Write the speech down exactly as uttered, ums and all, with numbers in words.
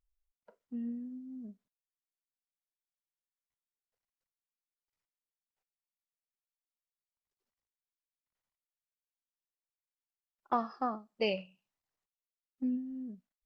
음. 아하. 네. 음.